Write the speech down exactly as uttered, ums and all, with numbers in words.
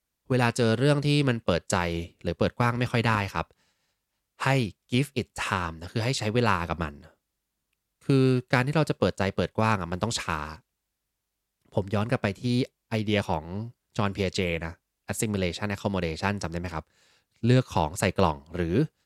เวลาเจอเรื่องที่มันเปิดใจหรือเปิดกว้างไม่ค่อยได้ครับให้ give it time นะคือให้ใช้เวลากับมันคือการที่เราจะเปิดใจเปิดกว้างอ่ะมันต้องช้าผมย้อนกลับไปที่ไอเดียของจอห์น พี เจ นะ assimilation accommodation จำได้ไหมครับเลือกของใส่กล่องหรือ